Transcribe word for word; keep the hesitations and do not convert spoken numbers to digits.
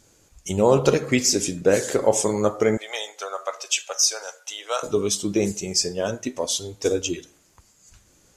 Inoltre quiz e feedback offrono un apprendimento e una partecipazione attiva dove studenti e insegnanti possono interagire.